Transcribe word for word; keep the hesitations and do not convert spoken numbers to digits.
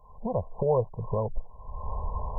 What a forest of rope.